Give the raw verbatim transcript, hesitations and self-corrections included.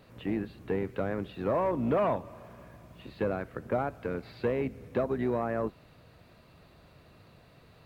Gee, this is Dave Diamond. She said, oh, no. She said, I forgot to say W I L